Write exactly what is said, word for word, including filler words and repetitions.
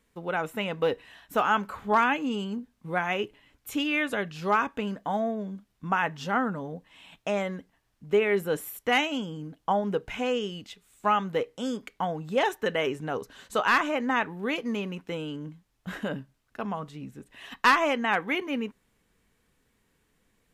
what I was saying. But so I'm crying, right? Tears are dropping on my journal, and there's a stain on the page from the ink on yesterday's notes. So I had not written anything. Come on, Jesus. I had not written anything